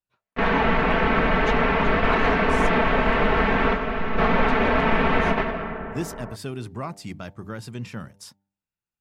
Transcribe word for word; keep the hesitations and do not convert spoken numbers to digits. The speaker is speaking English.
This episode is brought to you by Progressive Insurance.